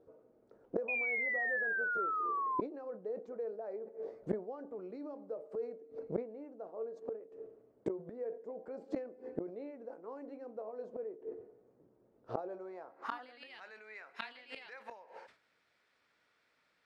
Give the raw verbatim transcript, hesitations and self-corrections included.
Therefore, my dear brothers and sisters, in our day-to-day life, if we want to live up the faith, we need the Holy Spirit. To be a true Christian, you need the anointing of the Holy Spirit. Hallelujah. Hallelujah. Hallelujah. Hallelujah. Therefore,